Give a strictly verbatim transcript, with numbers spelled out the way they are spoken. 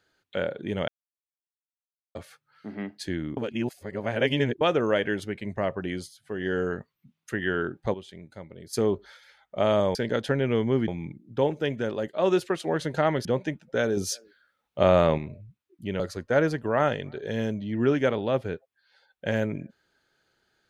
uh, you know, mm-hmm. to let you go ahead and other writers making properties for your for your publishing company. So uh, it got turned into a movie. Um, don't think that like, oh, this person works in comics. Don't think that that is, um, you know, it's like that is a grind, and you really got to love it. And